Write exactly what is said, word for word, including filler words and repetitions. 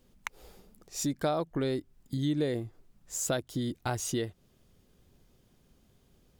Sikaokle yile saki asie.